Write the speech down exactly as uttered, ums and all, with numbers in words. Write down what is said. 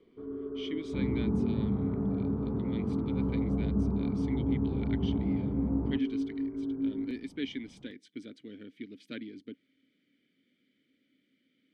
She was saying that, um, uh, amongst other things, that uh, single people are actually um, prejudiced against, um, especially in the States, because that's where her field of study is. But